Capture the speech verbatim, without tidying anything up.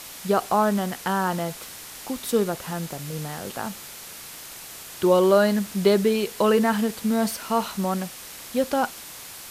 ja Arnen äänet kutsuivat häntä nimeltä. Tuolloin Debbie oli nähnyt myös hahmon, jota